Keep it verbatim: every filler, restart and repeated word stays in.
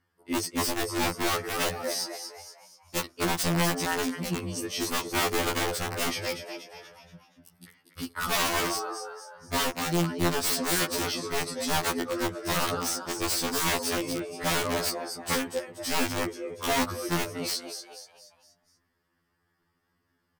is easily like friends. It automatically means that she's not worthy of automation. Because by being in a sorority, she's going to do what the group does, but the sorority girls don't do hard things.